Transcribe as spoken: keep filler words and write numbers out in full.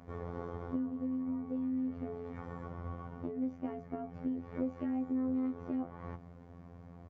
This guy's about to be, this guy's now maxed out.